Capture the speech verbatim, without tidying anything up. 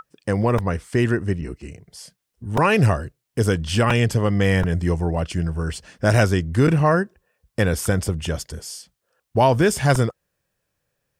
and one of my favorite video games. Reinhardt is a giant of a man in the Overwatch universe that has a good heart and a sense of justice. While this has an